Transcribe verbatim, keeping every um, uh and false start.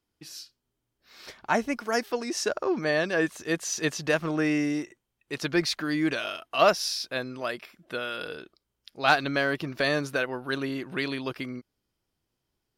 I think rightfully so, man. It's it's it's definitely it's a big screw you to us and like the Latin American fans that were really really looking